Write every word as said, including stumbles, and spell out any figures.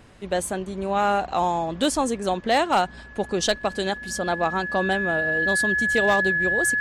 du bassin dignois en deux cents exemplaires pour que chaque partenaire puisse en avoir un quand même dans son petit tiroir de bureau. C'est